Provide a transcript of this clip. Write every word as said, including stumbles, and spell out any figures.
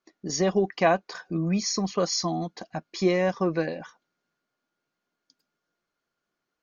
zéro quatre, huit cent soixante à Pierre-Revers